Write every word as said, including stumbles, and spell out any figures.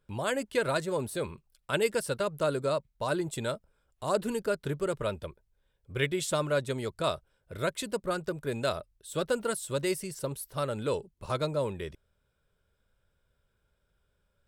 మాణిక్య రాజవంశం అనేక శతాబ్దాలుగా పాలించిన ఆధునిక త్రిపుర ప్రాంతం, బ్రిటిష్ సామ్రాజ్యం యొక్క రక్షిత ప్రాంతం క్రింద స్వతంత్ర స్వదేశీ సంస్థానంలో భాగంగా ఉండేది.